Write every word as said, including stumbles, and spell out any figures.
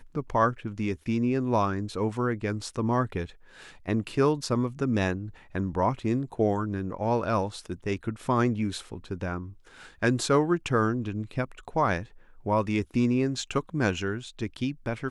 the part of the Athenian lines over against the market, and killed some of the men, and brought in corn and all else that they could find useful to them, and so returned and kept quiet, while the Athenians took measures to keep better